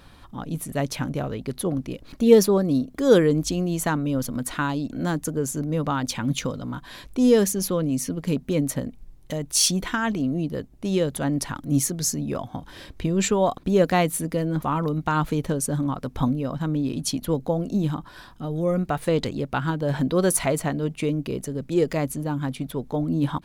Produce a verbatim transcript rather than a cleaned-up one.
啊，一直在强调的一个重点。第二说你个人经历上没有什么差异，那这个是没有办法强求的嘛。第二是说你是不是可以变成呃其他领域的第二专长，你是不是有？比如说比尔盖茨跟华伦巴菲特是很好的朋友，他们也一起做公益哈。呃，沃伦巴菲特也把他的很多的财产都捐给这个比尔盖茨，让他去做公益哈。